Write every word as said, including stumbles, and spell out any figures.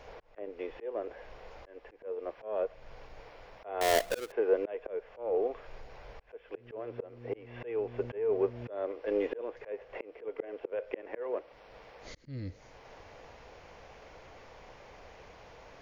and New Zealand in two thousand five uh, into the NATO fold, officially joins them, he seals the deal with, um, in New Zealand's case, ten kilograms of Afghan heroin. Hmm.